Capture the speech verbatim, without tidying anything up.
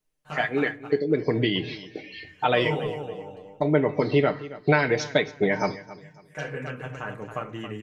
แฟรงค์เนี่ยคือต้องเป็นคนดีอะไรอย่างเงี้ยต้องเป็นแบบคนที่แบบน่า respect เนี่ยครับกลายเป็นบรรทัดฐานของความดีนี้